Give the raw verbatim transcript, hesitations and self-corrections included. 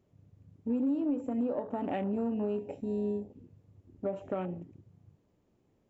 Willie recently opened a new Mui Kee restaurant